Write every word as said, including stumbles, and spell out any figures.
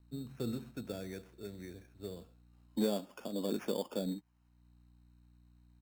Verluste da jetzt irgendwie so. Ja, Karneval ist ja auch kein